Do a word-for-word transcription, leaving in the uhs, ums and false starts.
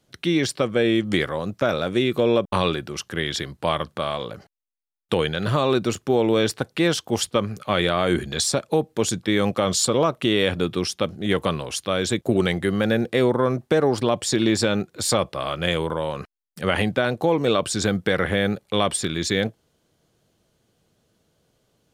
Kiista vei Viron tällä viikolla hallituskriisin partaalle. Toinen hallituspuolueista Keskusta ajaa yhdessä opposition kanssa lakiehdotusta, joka nostaisi kuudenkymmenen euron peruslapsilisän sataan euroon. Vähintään kolmilapsisen perheen lapsilisien